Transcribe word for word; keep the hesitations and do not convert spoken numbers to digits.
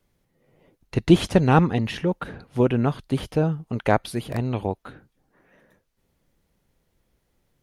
Der Dichter nahm einen Schluck, wurde noch dichter und gab sich einen Ruck.